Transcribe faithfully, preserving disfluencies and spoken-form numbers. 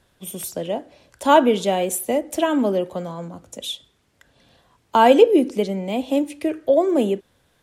hususları, tabiri caizse travmaları konu almaktır. Aile büyüklerinle hemfikir olmayıp